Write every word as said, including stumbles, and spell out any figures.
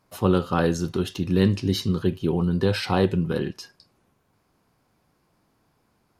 wundervolle Reise durch die ländlichen Regionen der Scheibenwelt.